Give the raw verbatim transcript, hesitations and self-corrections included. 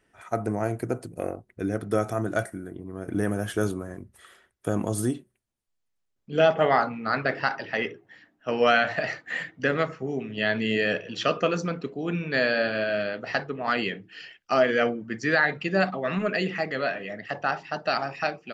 حد معين كده بتبقى اللي هي بتضيع طعم الاكل، يعني ما- اللي هي ملهاش لازمه يعني. فاهم قصدي؟ لا طبعا عندك حق الحقيقة. هو ده مفهوم يعني. الشطة لازم تكون آه، بحد معين. اه لو بتزيد عن كده او عموما اي حاجة بقى يعني، حتى عارف، حتى عارف